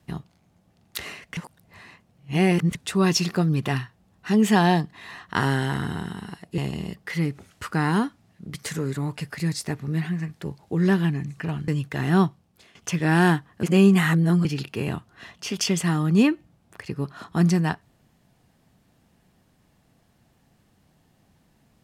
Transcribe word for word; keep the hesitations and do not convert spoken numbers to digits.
예, 좋아질 겁니다. 항상 아, 예, 그래프가 밑으로 이렇게 그려지다 보면 항상 또 올라가는 그런 거니까요. 제가 내일 남는 거 드릴게요. 칠칠사오 님 그리고 언제나